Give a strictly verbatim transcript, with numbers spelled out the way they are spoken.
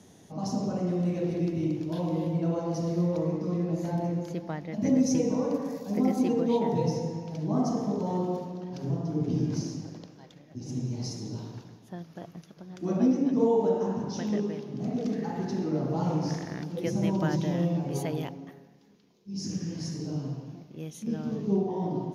Pasok pa rin yung negativity. Oh, yung ginawa niya sa iyo, o ito yung nangyari. Si Father, taga Cebu. Taga Cebu siya. And once and for all, I want your peace. They say yes to that. Sa, sa pangalan. When we can go with attitude, negative attitude or a vice. Ang cute ni Father, Bisaya. We say yes to God. Yes, Lord.